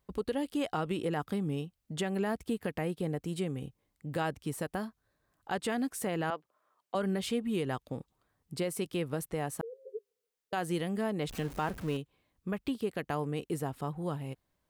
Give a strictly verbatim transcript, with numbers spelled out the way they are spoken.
पुतरा के आबी इलाके में जंगलात की कटाई के नतीजे में गाद की सतह, अचानक सैलाब और नशेबी इलाकों जैसे कि वस्ते आसा काजीरंगा नेशनल पार्क में मिट्टी के कटाव में इजाफा हुआ है।